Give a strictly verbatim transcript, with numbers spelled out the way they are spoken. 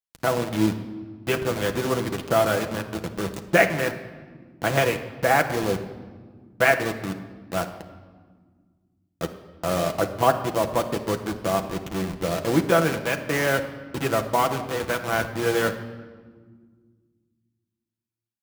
telling you differently. I did want to give a shout out. I didn't mention the first segment. I had a fabulous, fabulous last uh, uh, I talked to you about Bucket Butcher's Shop, which was, uh, and we've done an event there. We did our Father's Day event last year there.